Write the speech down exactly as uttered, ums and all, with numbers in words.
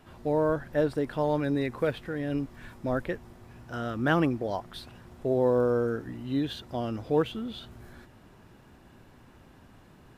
or as they call them in the equestrian market, uh, mounting blocks for use on horses.